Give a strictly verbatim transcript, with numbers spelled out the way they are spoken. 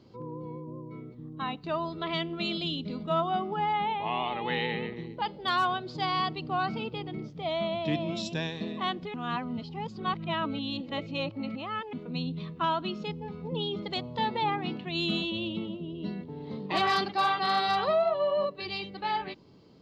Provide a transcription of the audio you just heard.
I told my Henry Lee to go away, far away. But now I'm sad because he didn't stay. Didn't stay. And to Arne stress my me, that's for me. I'll be sitting beneath the bitterberry tree. Around the corner, ooh, beneath the berry.